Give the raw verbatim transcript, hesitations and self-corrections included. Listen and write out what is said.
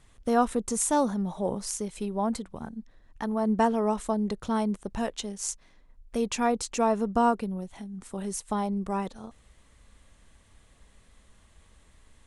They offered to sell him a horse if he wanted one, and when Bellerophon declined the purchase, they tried to drive a bargain with him for his fine bridle.